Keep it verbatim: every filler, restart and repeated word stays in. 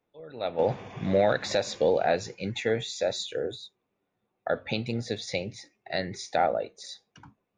Lower level, more accessible as intercestors, are paintings of saints and stylites.